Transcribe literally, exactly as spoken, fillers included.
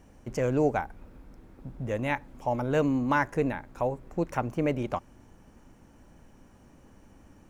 ไปเจอลูกอ่ะเดี๋ยวนี้พอมันเริ่มมากขึ้นอ่ะเขาพูดคำที่ไม่ดีต่อ